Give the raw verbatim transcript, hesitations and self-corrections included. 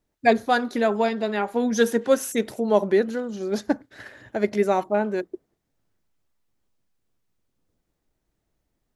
C'est le fun qu'il le revoie une dernière fois, ou je sais pas si c'est trop morbide, là, je- avec les enfants de.